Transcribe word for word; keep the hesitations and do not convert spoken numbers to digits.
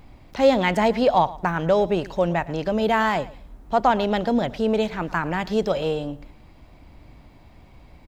ถ้าอย่างนั้นจะให้พี่ออกตามโดไปอีกคนแบบนี้ก็ไม่ได้เพราะตอนนี้มันก็เหมือนพี่ไม่ได้ทำตามหน้าที่ตัวเอง